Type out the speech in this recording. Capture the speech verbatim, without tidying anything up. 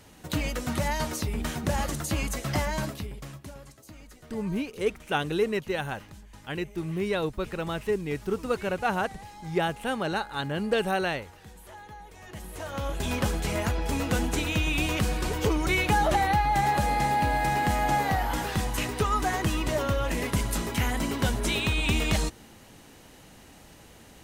तुम्ही एक चांगले नेते आहात आणि तुम्ही या उपक्रमाचे नेतृत्व करत आहात याचा मला आनंद झालाय.